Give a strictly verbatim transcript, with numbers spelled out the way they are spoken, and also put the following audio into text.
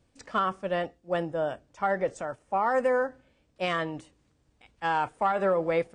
confident when the targets are farther and uh, farther away from